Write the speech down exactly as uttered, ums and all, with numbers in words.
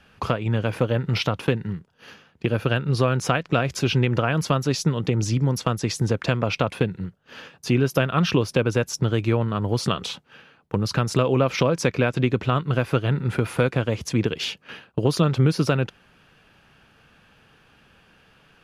Ukraine-Referenden stattfinden. Die Referenden sollen zeitgleich zwischen dem dreiundzwanzigsten und dem siebenundzwanzigsten September stattfinden. Ziel ist ein Anschluss der besetzten Regionen an Russland. Bundeskanzler Olaf Scholz erklärte die geplanten Referenden für völkerrechtswidrig. Russland müsse seine